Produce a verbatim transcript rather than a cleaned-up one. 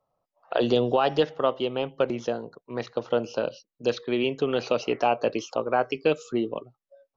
El llenguatge és pròpiament parisenc més que francès, descrivint una societat aristocràtica frívola.